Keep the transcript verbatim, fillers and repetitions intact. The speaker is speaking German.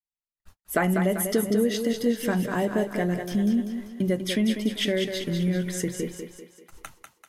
Seine letzte Ruhestätte fand Albert Gallatin in der Trinity Church in New York City.